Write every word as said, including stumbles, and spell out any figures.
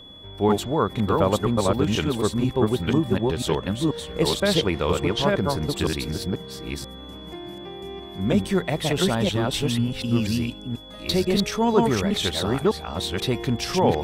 For its work in developing solutions for people with movement disorders, especially those with Parkinson's disease. Make your exercise routine easy. Take control of your exercise. Take control